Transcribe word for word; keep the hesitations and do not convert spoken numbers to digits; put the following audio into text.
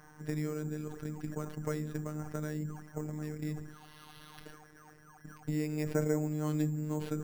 interiores de los treinta y cuatro países van a estar ahí, o la mayoría. Y en esas reuniones no se